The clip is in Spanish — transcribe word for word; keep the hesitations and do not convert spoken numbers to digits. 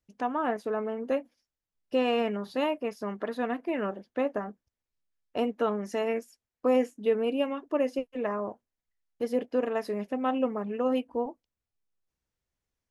está mal, solamente que, no sé, que son personas que no respetan. Entonces, pues yo me iría más por ese lado. Es decir, tu relación está mal, lo más lógico